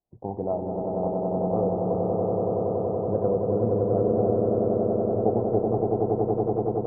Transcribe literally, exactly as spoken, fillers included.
Como que la, la, la, la, la, la, la,